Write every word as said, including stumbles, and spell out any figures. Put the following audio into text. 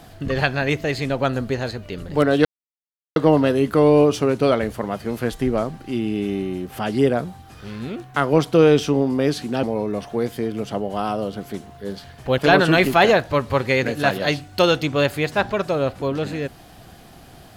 de las narices, sino cuando empieza septiembre. Bueno, yo como me dedico sobre todo a la información festiva y fallera, ¿Mm? agosto es un mes y nada, como los jueces, los abogados, en fin. Es, pues claro, no hay fallas, por, porque no hay, las, fallas. hay todo tipo de fiestas por todos los pueblos y de...